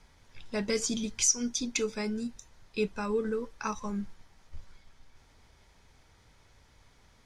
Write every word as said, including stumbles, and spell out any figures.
La basilique Santi Giovanni e Paolo à Rome.